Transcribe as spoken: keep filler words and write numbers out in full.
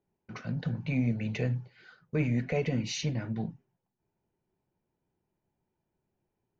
传统地域名称，位于该镇西南部。